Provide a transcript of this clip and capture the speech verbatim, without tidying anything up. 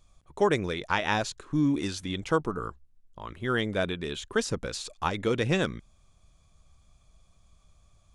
Accordingly, I ask who is the interpreter. On hearing that it is Chrysippus, I go to him.